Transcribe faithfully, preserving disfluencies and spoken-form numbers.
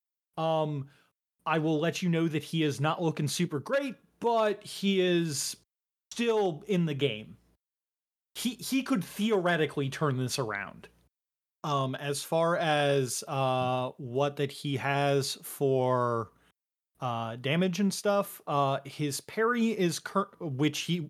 Um, I will let you know that he is not looking super great, but he is still in the game. He he could theoretically turn this around. Um, as far as uh, what that he has for uh, damage and stuff, uh, his parry is cur- which he